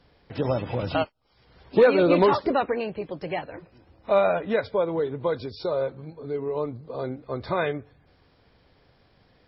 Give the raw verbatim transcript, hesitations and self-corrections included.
You'll have a question. Uh, yeah, well, you the you most... talked about bringing people together. Uh, yes, by the way, the budgets, uh, they were on, on, on time.